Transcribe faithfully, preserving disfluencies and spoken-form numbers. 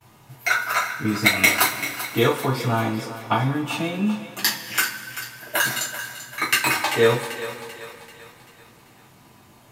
using Gale Force nine's Iron Chain. Gale